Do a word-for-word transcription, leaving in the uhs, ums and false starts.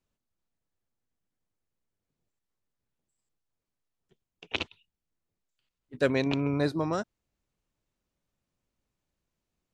Y también es mamá.